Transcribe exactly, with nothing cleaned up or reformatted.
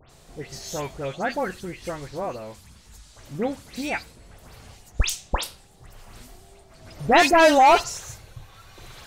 Which is so close. My board is pretty strong as well, though. No fear. That guy lost?